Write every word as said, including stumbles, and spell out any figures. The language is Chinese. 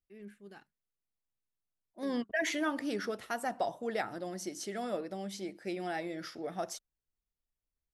运输的，对嗯，吗？但实际上可以说它在保护两个东西，其中有一个东西可以用来运输，然后其